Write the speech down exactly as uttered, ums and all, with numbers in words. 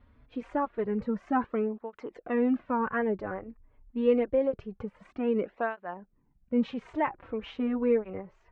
She suffered until suffering brought its own far anodyne, the inability to sustain it further. Then she slept from sheer weariness.